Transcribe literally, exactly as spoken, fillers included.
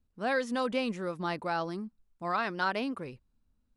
There is no danger of my growling, for I am not angry.